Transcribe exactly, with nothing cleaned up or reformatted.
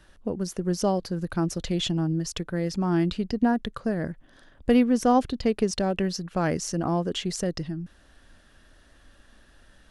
What was the result of the consultation on Mister Gray's mind he did not declare, but he resolved to take his daughter's advice in all that she said to him.